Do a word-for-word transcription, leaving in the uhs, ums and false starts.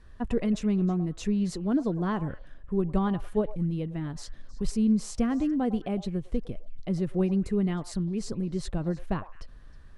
After entering among the trees, one of the latter, who had gone afoot in the advance, was seen standing by the edge of the thicket, as if waiting to announce some recently discovered fact.